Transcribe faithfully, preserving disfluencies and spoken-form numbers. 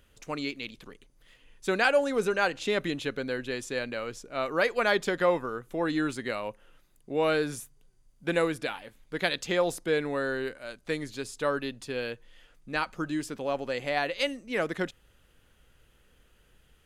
twenty-eight and eighty-three. So not only was there not a championship in there, Jay Sandos, uh, right when I took over four years ago was the nosedive, the kind of tailspin where uh, things just started to not produce at the level they had. And, you know, the coach